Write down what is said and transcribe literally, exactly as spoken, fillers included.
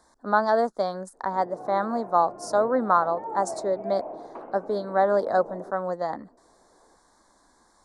Among other things, I had the family vault so remodeled as to admit of being readily opened from within.